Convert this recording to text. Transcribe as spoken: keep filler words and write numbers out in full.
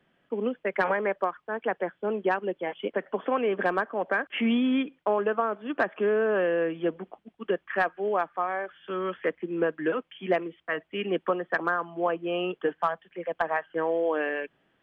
Pour nous, c'était quand même important que la personne garde le cachet. Fait que pour ça, on est vraiment contents. Puis, on l'a vendu parce que euh, il y a beaucoup, beaucoup de travaux à faire sur cet immeuble-là. Puis, la municipalité n'est pas nécessairement en moyen de faire toutes les réparations euh,